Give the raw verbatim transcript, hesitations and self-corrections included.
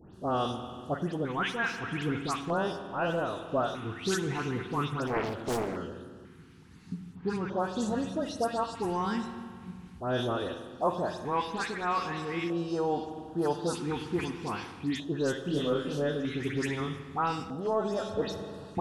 Um, are people going to like that? Are people going to stop playing? I don't know, but we're certainly having a fun time on the forward. Similar question, have you played Step Out the Line? I have not yet. Okay, well check it out and maybe you'll feel you'll feel fun. Is there a key emotion there that you think is hitting on? Um, you already have,